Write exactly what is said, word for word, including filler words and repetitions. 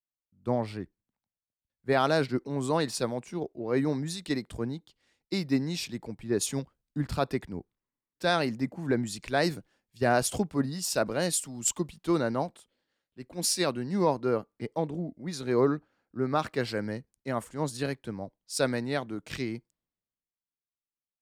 danger. Vers l'âge de onze ans, il s'aventure au rayon musique électronique et il déniche les compilations ultra techno. Tard, il découvre la musique live via Astropolis à Brest ou Scopitone à Nantes. Les concerts de New Order et Andrew Weatherall le marquent à jamais et influencent directement sa manière de créer